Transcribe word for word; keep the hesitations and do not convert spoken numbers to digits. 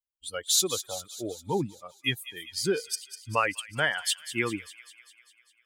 like silicon or ammonia, if they exist, might mask aliens.